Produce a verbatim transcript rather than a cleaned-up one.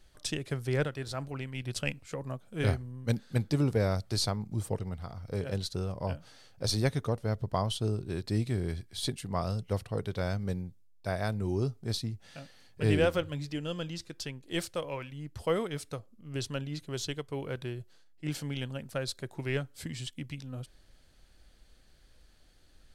til at kan være der. Det er det samme problem i I D tre, sjovt nok. Ja, øhm. men, men det vil være det samme udfordring, man har øh, ja. alle steder. Og, ja. Altså, jeg kan godt være på bagsædet. Det er ikke sindssygt meget lofthøjde, der er, men der er noget, vil jeg sige. Ja. Men det er i hvert fald, man kan sige, det er jo noget, man lige skal tænke efter og lige prøve efter, hvis man lige skal være sikker på, at øh, hele familien rent faktisk skal kunne være fysisk i bilen også.